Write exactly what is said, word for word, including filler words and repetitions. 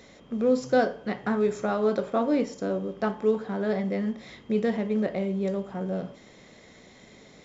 blue skirt like uh with flower the flower is the dark blue colour and then middle having the uh yellow colour